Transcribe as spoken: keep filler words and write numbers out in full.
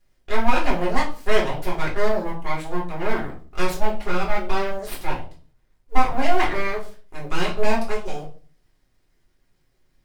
And whether we look further to the onlookers looking on, as we clattered down the street. But we were off, and that meant a heap.